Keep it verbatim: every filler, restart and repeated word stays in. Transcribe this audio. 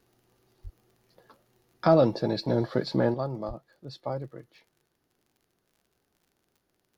Allenton is known for its main landmark, the Spider Bridge.